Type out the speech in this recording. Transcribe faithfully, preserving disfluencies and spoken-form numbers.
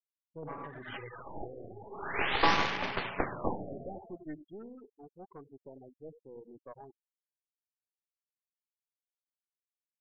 That's what we do, en gros, quand j'étais en Alsace, mes parents